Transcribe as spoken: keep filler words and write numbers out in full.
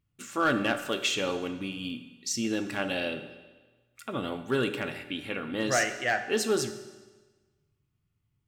For a Netflix show, when we see them kind of, I don't know, really kind of be hit or miss. Right, yeah. This was